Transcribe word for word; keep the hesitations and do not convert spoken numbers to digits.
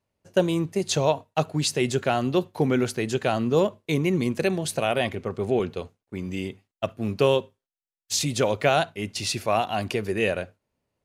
esattamente ciò a cui stai giocando, come lo stai giocando, e nel mentre mostrare anche il proprio volto. Quindi appunto si gioca e ci si fa anche vedere.